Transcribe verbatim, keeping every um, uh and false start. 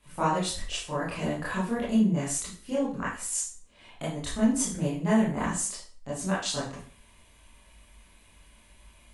Father's pitchfork had uncovered a nest of field mice, and the twins had made another nest as much like the